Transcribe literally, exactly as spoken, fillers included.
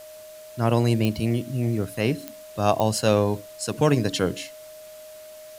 not only maintaining your faith, but also supporting the church.